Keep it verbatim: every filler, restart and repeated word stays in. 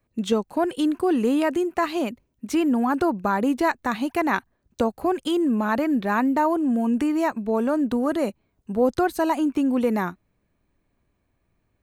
ᱡᱚᱠᱷᱚᱱ ᱤᱧ ᱠᱚ ᱞᱟᱹᱭ ᱟᱹᱫᱤᱧ ᱛᱟᱦᱮᱸᱫ ᱡᱮ ᱱᱚᱶᱟ ᱫᱚ ᱵᱟᱹᱲᱤᱡᱟᱜ ᱛᱟᱦᱮᱸ ᱠᱟᱱᱟ ᱛᱚᱠᱷᱚᱱ ᱤᱧ ᱢᱟᱨᱮᱱ ᱨᱟᱱᱼᱰᱟᱣᱩᱱ ᱢᱚᱱᱫᱤᱨ ᱨᱮᱭᱟᱜ ᱵᱚᱞᱚᱱ ᱫᱩᱣᱟᱹᱨ ᱨᱮ ᱵᱚᱛᱚᱨ ᱥᱟᱞᱟᱜ ᱤᱧ ᱛᱤᱸᱜᱩ ᱞᱮᱱᱟ ᱾